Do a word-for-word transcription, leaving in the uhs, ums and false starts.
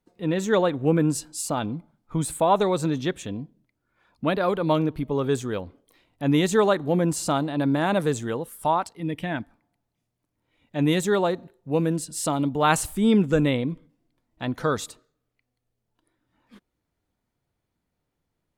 an Israelite woman's son, whose father was an Egyptian, went out among the people of Israel. And the Israelite woman's son and a man of Israel fought in the camp. And the Israelite woman's son blasphemed the name and cursed.